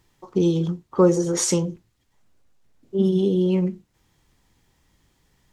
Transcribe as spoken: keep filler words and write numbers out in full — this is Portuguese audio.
e coisas assim. E